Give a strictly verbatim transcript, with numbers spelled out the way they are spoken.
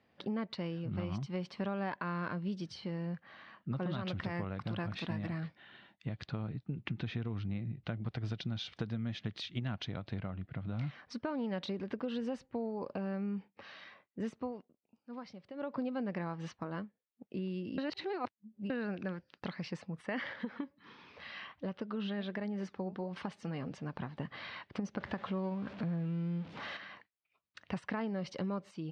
inaczej wejść, no. wejść w rolę, a, a widzieć no koleżankę, polega, która, która gra. Jak to, czym to się różni? Tak, bo tak zaczynasz wtedy myśleć inaczej o tej roli, prawda? Zupełnie inaczej, dlatego że zespół, um, zespół, no właśnie, w tym roku nie będę grała w zespole i rzeczywiście nawet trochę się smucę. Dlatego, że, że granie zespołu było fascynujące naprawdę. W tym spektaklu um, ta skrajność emocji,